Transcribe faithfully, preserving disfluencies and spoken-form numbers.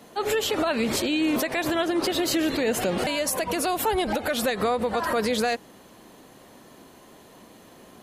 Dobrze się bawić i za każdym razem cieszę się, że tu jestem. Jest takie zaufanie do każdego, bo podchodzisz, dajesz